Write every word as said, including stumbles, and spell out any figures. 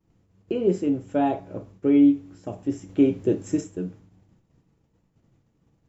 It is in fact a pretty sophisticated system